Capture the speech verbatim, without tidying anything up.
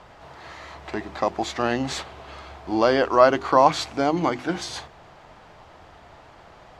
Take a couple strings, lay it right across them like this.